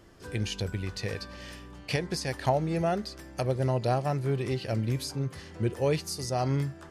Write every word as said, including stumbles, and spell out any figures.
Instabilität. Kennt bisher kaum jemand, aber genau daran würde ich am liebsten mit euch zusammen